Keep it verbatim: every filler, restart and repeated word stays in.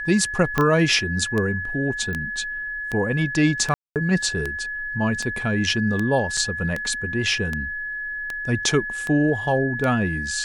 These preparations were important, for any detail omitted might occasion the loss of an expedition. They took four whole days,